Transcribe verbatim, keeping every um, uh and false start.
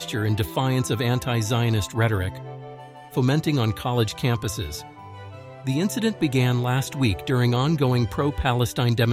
in defiance of anti-Zionist rhetoric, fomenting on college campuses. The incident began last week during ongoing pro-Palestine demonstrations.